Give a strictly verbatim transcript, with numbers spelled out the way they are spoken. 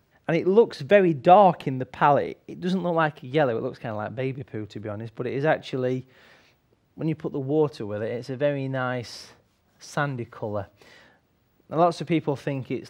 And it looks very dark in the palette. It doesn't look like a yellow. It looks kind of like baby poo, to be honest. But it is actually, when you put the water with it, it's a very nice sandy colour. And lots of people think it's